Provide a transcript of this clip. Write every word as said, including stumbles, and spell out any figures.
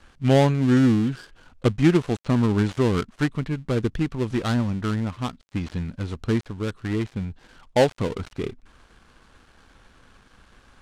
Montrouge, a beautiful summer resort frequented by the people of the island during the hot season as a place of recreation, also escaped.